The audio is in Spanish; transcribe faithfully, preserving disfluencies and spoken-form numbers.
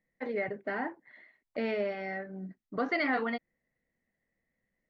libertad. Eh, ¿vos tenés alguna